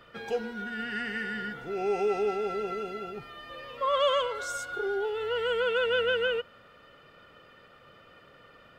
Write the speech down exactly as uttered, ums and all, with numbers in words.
Conmigo. Mas cruel.